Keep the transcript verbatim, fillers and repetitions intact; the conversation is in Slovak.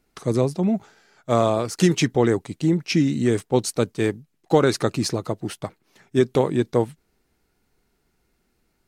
predchádzal z tomu. Z kimči polievky. Kimči je v podstate korejská kyslá kapusta. Je to, je to